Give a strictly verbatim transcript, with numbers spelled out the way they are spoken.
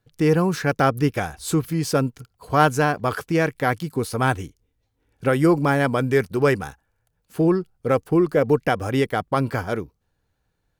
तेह्रौँ शताब्दीका सुफी सन्त ख्वाजा बख्तियार काकीको समाधि र योगमाया मन्दिर दुवैमा फुल र फुलका बुट्टा भरिएका पङ्खाहरू